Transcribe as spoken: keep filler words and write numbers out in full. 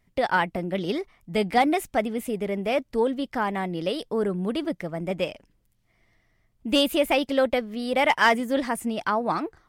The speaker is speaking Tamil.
ஆட்டங்களில் தி கன்னர்ஸ் பதிவு செய்திருந்த தோல்விக்கான நிலை ஒரு முடிவுக்கு வந்தது. தேசிய சைக்கிளோட்ட வீரர் அசிசுல் ஹஸ்னி அவாங்